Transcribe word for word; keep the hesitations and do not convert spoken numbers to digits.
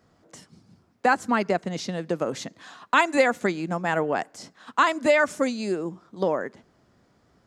That's my definition of devotion. I'm there for you no matter what. I'm there for you, Lord.